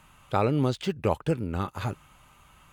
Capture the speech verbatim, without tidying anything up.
ہسپتالن منٛز چھ ڈاکٹر نااہل۔